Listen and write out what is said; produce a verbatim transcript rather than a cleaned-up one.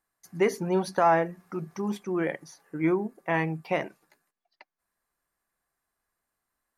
this new style to two students, Ryu and Ken.